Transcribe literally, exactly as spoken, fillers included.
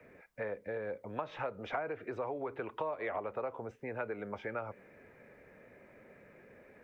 مشهد مش عارف إذا هو تلقائي على تراكم السنين هذه اللي مشيناها